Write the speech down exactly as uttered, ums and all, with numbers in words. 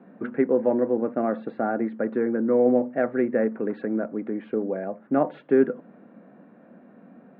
with people vulnerable within our societies by doing the normal, everyday policing that we do so well. Not stood